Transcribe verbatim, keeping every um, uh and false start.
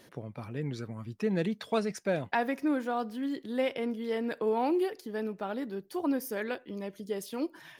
Pour en parler, nous avons invité, Nali, trois experts. Avec nous aujourd'hui, Lê Nguyen Oang, qui va nous parler de Tournesol, une application